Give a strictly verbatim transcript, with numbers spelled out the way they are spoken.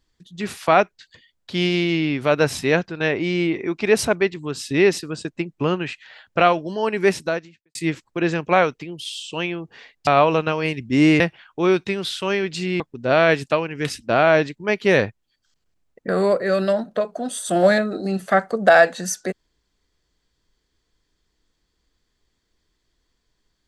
De fato que vai dar certo, né? E eu queria saber de você se você tem planos para alguma universidade em específico. Por exemplo, ah, eu tenho um sonho de dar aula na U N B, né? Ou eu tenho um sonho de faculdade, tal universidade. Como é que é? Eu, eu não estou com sonho em faculdade